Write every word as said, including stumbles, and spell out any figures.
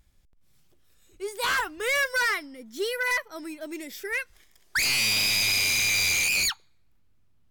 Is that a man riding a giraffe? I mean, I mean a shrimp?